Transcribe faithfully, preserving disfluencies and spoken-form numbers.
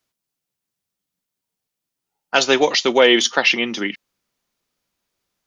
As they watch the waves crashing into each